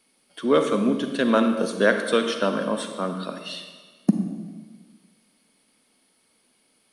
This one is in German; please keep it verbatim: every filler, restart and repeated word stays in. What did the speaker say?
Tour vermutete man, das Werkzeug stamme aus Frankreich.